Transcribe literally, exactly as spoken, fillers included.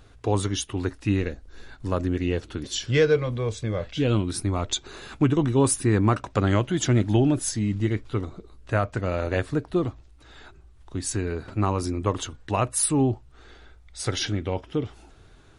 pozorištu Lektire, Vladimir Jeftović. Jedan od osnivača. Jedan od osnivača. Moj drugi gost je Marko Panajotović, on je glumac i direktor teatra Reflektor, koji se nalazi na Dorćol placu, svršeni doktor.